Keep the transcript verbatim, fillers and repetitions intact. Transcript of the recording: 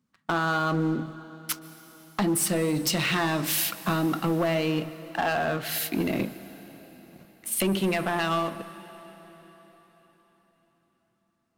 Um, and so to have um, a way of, you know, thinking about